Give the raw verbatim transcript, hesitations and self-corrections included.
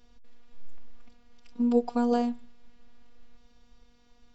буква Л.